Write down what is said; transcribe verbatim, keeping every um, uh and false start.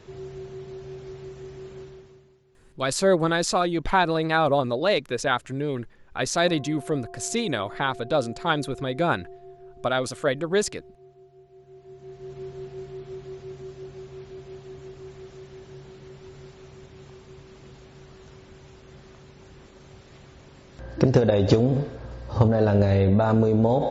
Why, sir, when I saw you paddling out on the lake this afternoon, I sighted you from the casino half a dozen times with my gun, but I was afraid to risk it. Kính thưa đại chúng, hôm nay là ngày ba mươi mốt